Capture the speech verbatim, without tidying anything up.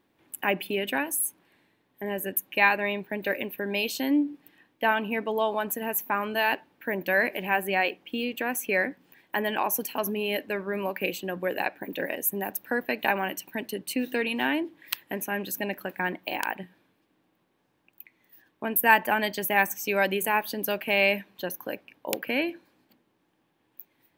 I P address. And as it's gathering printer information, down here below, once it has found that printer, it has the I P address here, and then it also tells me the room location of where that printer is. And that's perfect. I want it to print to two thirty-nine, and so I'm just going to click on Add. Once that's done, it just asks you, are these options okay? Just click OK.